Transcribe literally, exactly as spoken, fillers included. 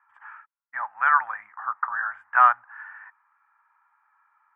you know, literally her career is done.